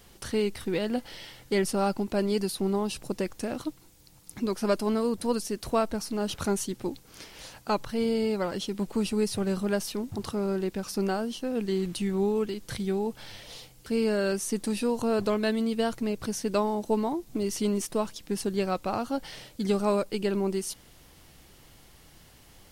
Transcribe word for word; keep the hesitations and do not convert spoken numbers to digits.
très cruelle, et elle sera accompagnée de son ange protecteur. Donc ça va tourner autour de ces trois personnages principaux. Après, voilà, j'ai beaucoup joué sur les relations entre les personnages, les duos, les trios. Après, euh, c'est toujours dans le même univers que mes précédents romans, mais c'est une histoire qui peut se lire à part. Il y aura également des